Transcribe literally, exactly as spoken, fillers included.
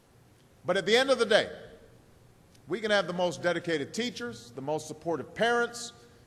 But at the end of the day, we can have the most dedicated teachers, the most supportive parents,